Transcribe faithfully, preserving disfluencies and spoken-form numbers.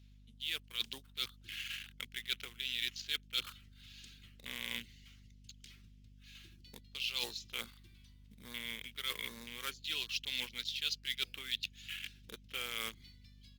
о продуктах, о приготовлении, рецептах. Вот, пожалуйста, раздел «Что можно сейчас приготовить». Это